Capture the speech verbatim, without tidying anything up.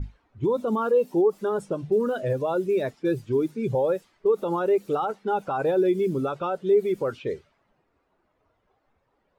જો તમારે કોર્ટના સંપૂર્ણ અહેવાલની એક્સેસ જોઈતી હોય તો તમારે ક્લાર્કના કાર્યાલયની મુલાકાત લેવી પડશે.